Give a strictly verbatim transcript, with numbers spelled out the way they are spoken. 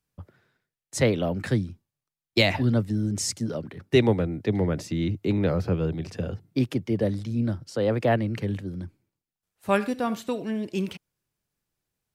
taler om krig. Ja. Uden at vide en skid om det. Det må man, det må man sige. Ingen af os har været i militæret. Ikke det, der ligner. Så jeg vil gerne indkalde et vidne. Folkedomstolen indkalder...